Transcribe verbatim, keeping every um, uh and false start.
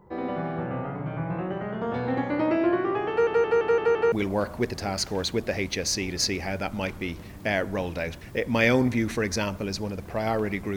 We'll work with the task force, with the H S C to see how that might be uh, rolled out. It, my own view, for example, is one of the priority groups